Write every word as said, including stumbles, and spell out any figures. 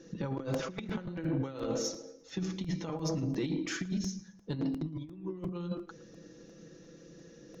There were three hundred wells, fifty thousand date trees, and innumerable